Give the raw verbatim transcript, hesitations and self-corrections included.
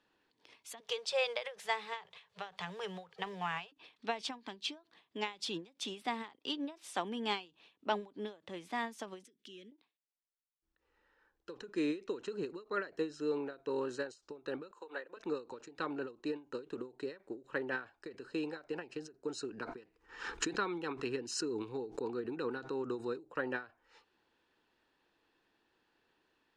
Sáng kiến trên đã được gia hạn vào tháng mười một năm ngoái và trong tháng trước, Nga chỉ nhất trí gia hạn ít nhất sáu mươi ngày, bằng một nửa thời gian so với dự kiến. Tổng thư ký Tổ chức Hiệp ước Bắc Đại Tây Dương NATO Jens Stoltenberg hôm nay đã bất ngờ có chuyến thăm lần đầu tiên tới thủ đô Kiev của Ukraine kể từ khi Nga tiến hành chiến dịch quân sự đặc biệt. Chuyến thăm nhằm thể hiện sự ủng hộ của người đứng đầu NATO đối với Ukraine.